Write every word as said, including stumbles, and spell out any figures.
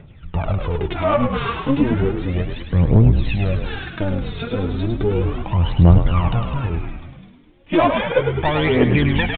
beantwortet haben. Und ihr hört sie jetzt bei uns hier ganz äh, simpel aus Markt dabei. Ja, bei dem letzten